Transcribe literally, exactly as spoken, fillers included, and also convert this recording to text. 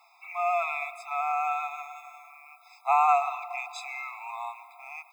my time. I'll get you on paper.